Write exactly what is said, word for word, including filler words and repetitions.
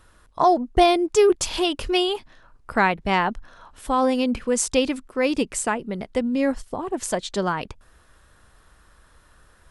"Oh, Ben, do take me!" cried Bab, falling into a state of great excitement at the mere thought of such delight.